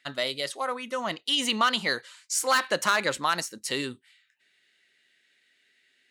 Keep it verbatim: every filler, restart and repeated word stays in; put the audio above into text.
on Vegas. What are we doing? Easy money here. Slap the Tigers minus the two.